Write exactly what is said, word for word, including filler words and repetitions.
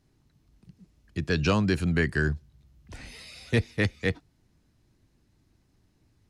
était John Diefenbaker.